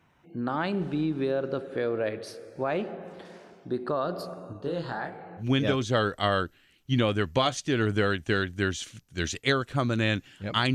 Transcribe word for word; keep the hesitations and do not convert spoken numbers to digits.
nine B were the favorites. Why? Because they had windows yep. are are you know they're busted or they're they're there's there's air coming in. Yep. I